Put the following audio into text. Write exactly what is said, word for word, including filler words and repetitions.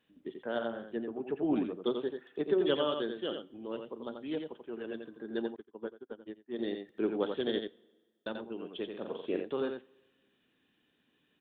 está yendo mucho público. Entonces, este es un llamado de atención, no es por más días, porque obviamente entendemos que el comercio también tiene preocupaciones, estamos de un ochenta por ciento de